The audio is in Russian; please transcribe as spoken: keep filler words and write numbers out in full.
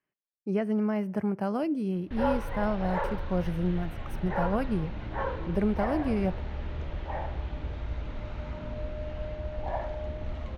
Я занимаюсь дерматологией и стала чуть позже заниматься косметологией. В дерматологию я